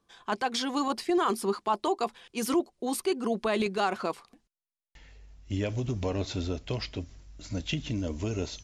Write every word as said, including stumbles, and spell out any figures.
а также вывод финансовых потоков из рук узкой группы олигархов. Я буду бороться за то, чтобы значительно вырос